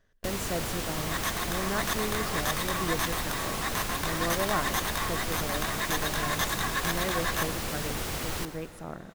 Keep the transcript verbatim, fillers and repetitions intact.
Then said Sir Gawain, I will not hear your tale, nor be of your counsel. And nor will I, said Sir Gareth with evil hands, and therewith they departed, making great sorrow.